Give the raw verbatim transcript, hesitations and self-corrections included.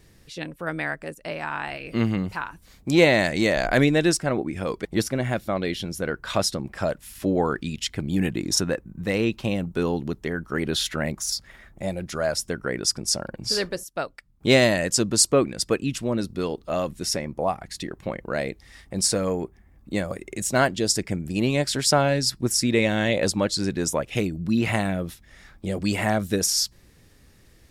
for America's A I mm-hmm. path. Yeah, yeah. I mean, that is kind of what we hope. You're just going to have foundations that are custom cut for each community so that they can build with their greatest strengths and address their greatest concerns. So they're bespoke. Yeah, it's a bespokeness, but each one is built of the same blocks, to your point, right? And so, you know, it's not just a convening exercise with Seed A I as much as it is like, hey, we have, you know, we have this